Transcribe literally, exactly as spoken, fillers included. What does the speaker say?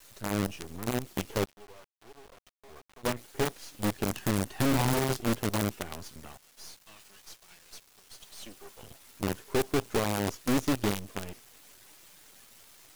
times your money, because with our select picks, you can turn ten dollars into one thousand dollars. Offer expires post Super Bowl. With quick withdrawals, easy gameplay,